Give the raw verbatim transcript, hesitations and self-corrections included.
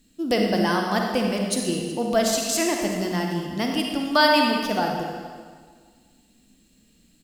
ಬೆಂಬಲ ಮತ್ತೆ ಮೆಚ್ಚುಗೆ ಒಬ್ಬ ಶಿಕ್ಷಣ ತಜ್ಞನಾಗಿ ನಂಗೆ ತುಂಬಾನೇ ಮುಖ್ಯವಾದ್ದು.